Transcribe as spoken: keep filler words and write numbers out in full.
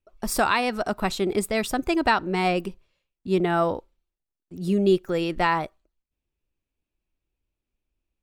so I have a question. Is there something about Meg, you know, uniquely that